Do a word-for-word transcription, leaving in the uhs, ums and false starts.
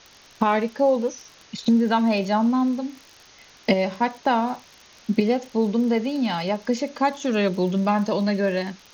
Harika olur. Şimdiden heyecanlandım. Ee, hatta bilet buldum dedin ya. Yaklaşık kaç euroya buldum ben de ona göre.